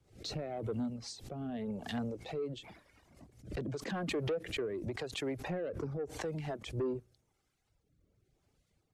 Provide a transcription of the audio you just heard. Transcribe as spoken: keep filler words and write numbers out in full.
tab and on the spine, and the page, it was contradictory, because to repair it, the whole thing had to be